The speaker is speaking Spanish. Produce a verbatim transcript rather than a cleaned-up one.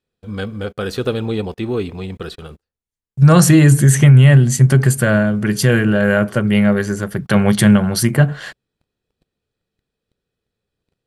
Me, me pareció también muy emotivo y muy impresionante. No, sí, es, es genial. Siento que esta brecha de la edad también a veces afecta mucho en la música.